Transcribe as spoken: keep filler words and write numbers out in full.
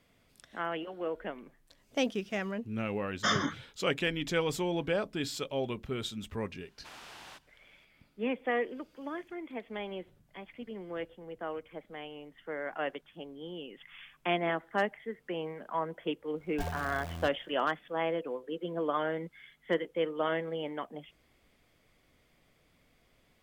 Oh, you're welcome. Thank you, Cameron. No worries at all. So can you tell us all about this Older Persons Project? Yeah, so look, Lifeline Tasmania has actually been working with older Tasmanians for over ten years, and our focus has been on people who are socially isolated or living alone, so that they're lonely and not necessarily